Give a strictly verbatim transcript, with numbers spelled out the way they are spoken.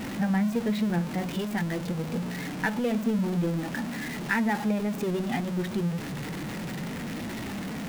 मानसिक अशी वागतात हे सांगायचे होते. आपले असे होऊ देऊ नका. आज आपल्याला सेवेने अनेक गोष्टी मिळतात.